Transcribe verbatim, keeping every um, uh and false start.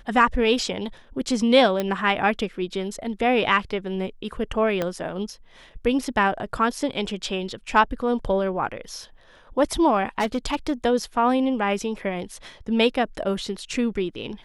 Evaporation, which is nil in the high Arctic regions and very active in the equatorial zones, brings about a constant interchange of tropical and polar waters. What's more, I've detected those falling and rising currents that make up the ocean's true breathing.